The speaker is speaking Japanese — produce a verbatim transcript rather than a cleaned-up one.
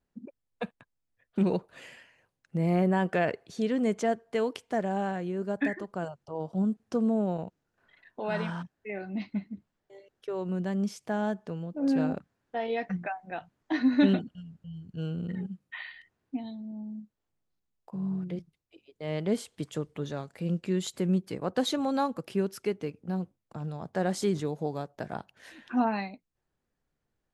もう、ねえ、なんか昼寝ちゃって起きたら夕方とかだと、本当もう、終わりまああ、すよね。今日無駄にしたって思っちうん。ゃう。罪悪うん感が。うんうんうんうん。いやー、うか、レシん。ピね、レシピちょっとじゃあ研究してみて。私もなんか気をつけて、なんかあの新しい情報があったらはい。